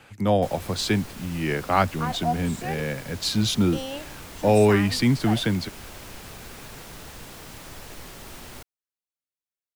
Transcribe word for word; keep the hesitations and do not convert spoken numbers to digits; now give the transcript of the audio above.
når at få sendt i radioen simpelthen af, af tidsnød. Og i seneste udsendelse